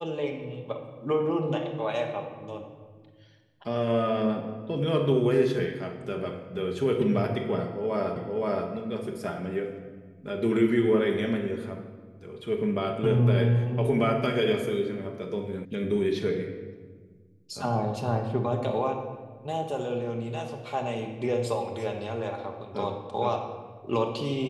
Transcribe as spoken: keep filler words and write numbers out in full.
ต้นเล็งแบบรุ่นรุ่นไหนไว้อะครับนนท์เอ่อต้นก็ดูไว้เฉยๆครับแต่แบบเดี๋ยวช่วยคุณบาสดีกว่าเพราะว่าเพราะว่านุ่นก็ศึกษามาเยอะแต่ดูรีวิวอะไรเงี้ยมาเยอะครับเดี๋ยวช่วยคุณบาสอืเลือกได้เพราะคุณมบาสตั้งใจจะซื้อใช่ไหมครับแต่ต้นยังยังดูเฉยๆครับใช่ใช่คือบัสกะว่าน่าจะเร็วๆนี้น่าจะภายในเดือนสองเดือนเนี้ยเลยอะครับคุณครับต้นเพราะว่าครับรถที่